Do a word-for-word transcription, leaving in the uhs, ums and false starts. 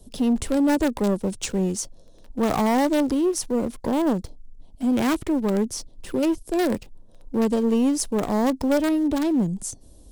came to another grove of trees, where all the leaves were of gold, and afterwards to a third, where the leaves were all glittering diamonds.